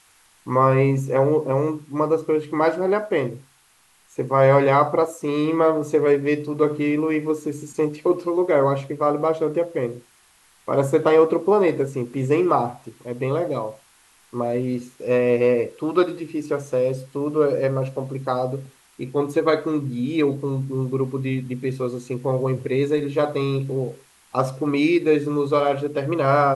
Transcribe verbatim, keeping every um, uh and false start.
Mas é, um, é um, uma das coisas que mais vale a pena. Você vai olhar para cima, você vai ver tudo aquilo e você se sente em outro lugar. Eu acho que vale bastante a pena. Parece que você está em outro planeta, assim, pisa em Marte. É bem legal. Mas é, tudo é de difícil acesso, tudo é, é mais complicado. E quando você vai com um guia ou com um grupo de, de pessoas, assim, com alguma empresa, ele já tem o- as comidas nos horários determinados.